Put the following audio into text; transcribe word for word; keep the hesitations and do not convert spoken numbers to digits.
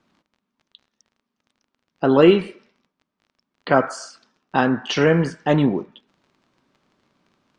A lathe cuts and trims any wood.